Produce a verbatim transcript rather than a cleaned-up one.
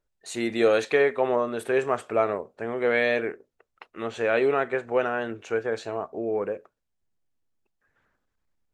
Sí, tío, es que como donde estoy es más plano. Tengo que ver, no sé, hay una que es buena en Suecia que se llama Uore.